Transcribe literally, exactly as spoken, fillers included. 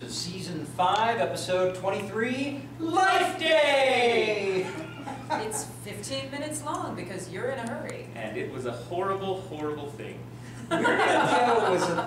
Season five, episode twenty-three, Life Day! It's fifteen minutes long because you're in a hurry. And it was a horrible, horrible thing. Your idea was a